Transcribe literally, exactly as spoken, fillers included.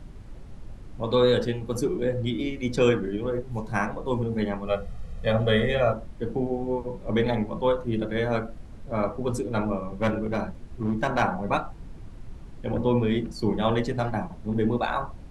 Bọn tôi ở trên quân sự ấy, nghĩ đi chơi bởi vì lúc đấy một tháng bọn tôi mới được về nhà một lần. Thì hôm đấy à, cái khu ở bên ngành bọn tôi thì là cái à, à, khu quân sự nằm ở gần với cả núi Tam Đảo ngoài Bắc. Thì bọn tôi mới rủ nhau lên trên Tam Đảo lúc đấy mưa bão.